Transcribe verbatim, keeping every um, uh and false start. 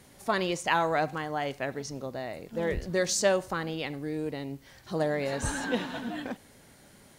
funniest hour of my life every single day. They're, they're so funny and rude and hilarious.